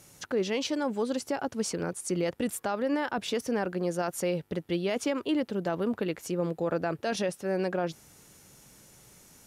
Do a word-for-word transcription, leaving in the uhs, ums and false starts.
и женщина в возрасте от восемнадцати лет, представленная общественной организацией, предприятием или трудовым коллективом города. Торжественное награждение